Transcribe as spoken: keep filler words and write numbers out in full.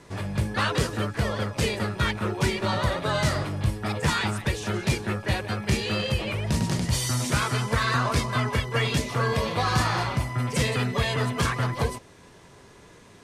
My meals are cooked in a microwave oven, a diet specially prepared for me. Driving round in my red Range Rover, tinted windows black and post.